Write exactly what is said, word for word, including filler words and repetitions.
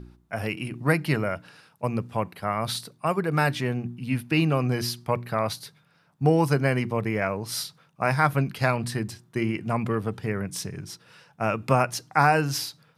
a regular on the podcast. I would imagine you've been on this podcast more than anybody else. I haven't counted the number of appearances, uh, but as